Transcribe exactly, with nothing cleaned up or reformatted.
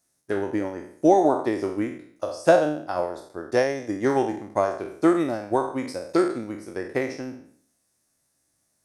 There will be only four work days a week of seven hours per day. The year will be comprised of thirty-nine work weeks and thirteen weeks of vacation.